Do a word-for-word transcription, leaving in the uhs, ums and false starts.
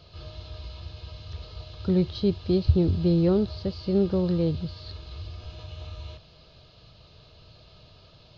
включи песню бейонсе сингл ледис